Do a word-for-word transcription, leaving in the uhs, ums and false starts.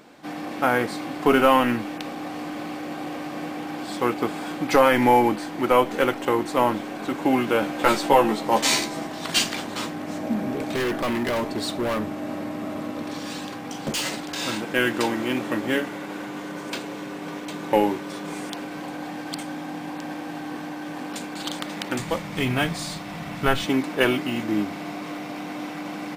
I put it on sort of dry mode without electrodes on to cool the transformers off. The air coming out is warm, and the air going in from here cold. And what a nice flashing L E D.